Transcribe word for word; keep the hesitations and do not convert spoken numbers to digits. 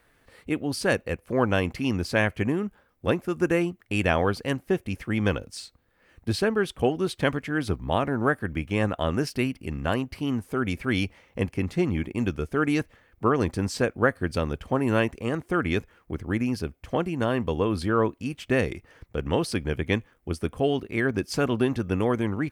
It will set at four nineteen this afternoon. Length of the day, eight hours and fifty-three minutes. December's coldest temperatures of modern record began on this date in nineteen thirty-three and continued into the thirtieth. Burlington set records on the twenty-ninth and thirtieth with readings of twenty-nine below zero each day, but most significant was the cold air that settled into the northern reaches